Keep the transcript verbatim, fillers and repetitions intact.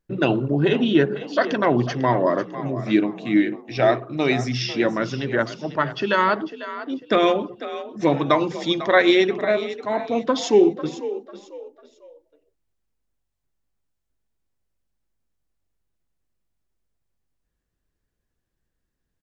não morreria. Só que na última hora, como viram que já não existia mais universo compartilhado, então vamos dar um fim para ele para não ficar uma ponta solta.